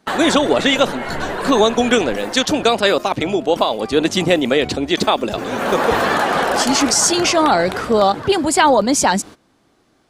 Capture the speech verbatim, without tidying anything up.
我跟你说，我是一个很客观公正的人，就冲刚才有大屏幕播放，我觉得今天你们也成绩差不了。其实新生儿科并不像我们想。